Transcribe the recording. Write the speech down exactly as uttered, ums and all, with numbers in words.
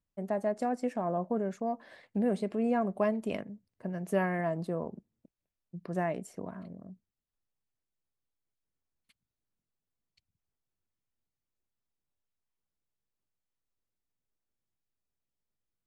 大家交集少了，或者说你们有些不一样的观点，可能自然而然就不在一起玩了。